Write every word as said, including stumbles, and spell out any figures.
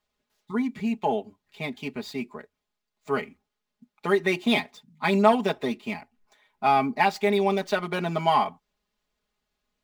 Three people can't keep a secret. Three. Three, they can't. I know that they can't. Um, ask anyone that's ever been in the mob.